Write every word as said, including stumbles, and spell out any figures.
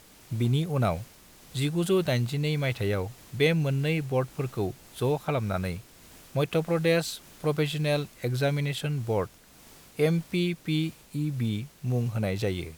बिनि उनाव जिगुजौ दाइनजिनै मायथाइयाव बे मोननै बर्डफोरखौ ज' खालामनानै Madhya Pradesh professional examination board (M P P E B) मुं होनाय जायो।